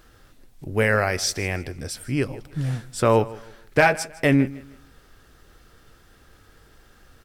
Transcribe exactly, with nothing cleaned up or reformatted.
where I stand in this field. Yeah. So that's, and